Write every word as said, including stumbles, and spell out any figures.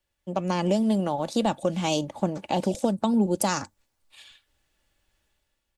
ตำนานเรื่องหนึ่งเนาะที่แบบคนไทยคนเอ่อทุกคนต้องรู้จัก